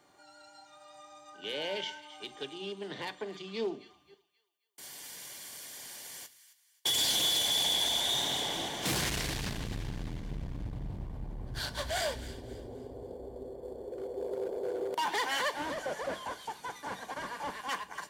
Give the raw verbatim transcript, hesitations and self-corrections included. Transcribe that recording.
Yes, it could even happen to you.